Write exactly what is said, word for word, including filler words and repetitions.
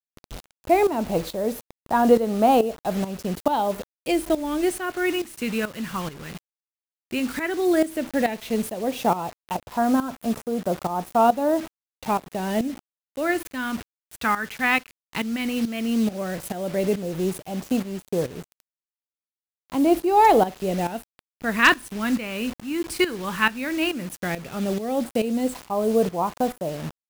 Paramount Pictures, founded in May of nineteen twelve, is the longest operating studio in Hollywood. The incredible list of productions that were shot at Paramount include The Godfather, Top Gun, Forrest Gump, Star Trek, and many, many more celebrated movies and T V series. And if you are lucky enough, perhaps one day you too will have your name inscribed on the world-famous Hollywood Walk of Fame.